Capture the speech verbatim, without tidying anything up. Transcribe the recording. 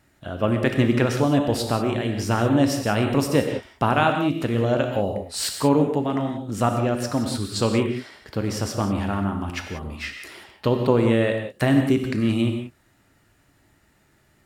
Veľmi pekne vykreslené postavy a ich vzájomné vzťahy. Proste parádny thriller o skorumpovanom zabijackom sudcovi, ktorý sa s vami hrá na mačku a myš. Toto je ten typ knihy,